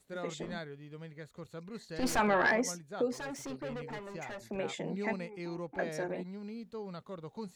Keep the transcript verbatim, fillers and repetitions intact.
straordinario di domenica scorsa a Bruxelles. To summarize, Husang's secret dependent transformation. Unione Europea e Regno Unito, un accordo